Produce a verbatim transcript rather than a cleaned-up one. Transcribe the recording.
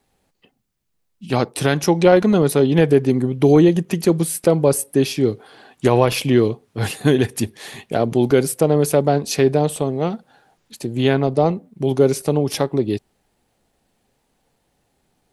Ya tren çok yaygın da mesela yine dediğim gibi doğuya gittikçe bu sistem basitleşiyor. Yavaşlıyor. Öyle öyle diyeyim. Ya Bulgaristan'a mesela ben şeyden sonra işte Viyana'dan Bulgaristan'a uçakla geçtim.